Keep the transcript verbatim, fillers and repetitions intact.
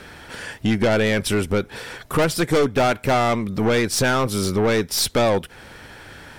you got answers. But Crestaco dot com, the way it sounds is the way it's spelled.